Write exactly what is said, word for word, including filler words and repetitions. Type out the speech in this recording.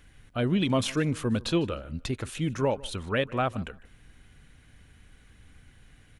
I really must ring for Matilda and take a few drops of red lavender.